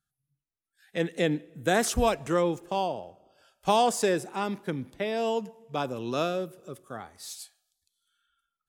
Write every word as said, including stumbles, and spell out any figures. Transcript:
And, and that's what drove Paul. Paul says, I'm compelled by the love of Christ.